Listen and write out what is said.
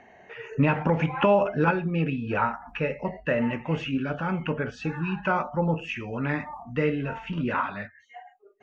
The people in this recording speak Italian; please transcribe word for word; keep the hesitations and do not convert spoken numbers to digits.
Ne approfittò l'Almería, che ottenne così la tanto perseguita promozione del filiale.